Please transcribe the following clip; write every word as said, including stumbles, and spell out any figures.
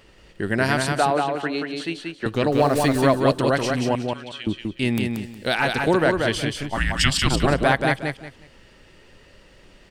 You're going to have some dollars in free agency. You're going to want to figure out what direction you want to in at the quarterback position. Are you just going to run it back next?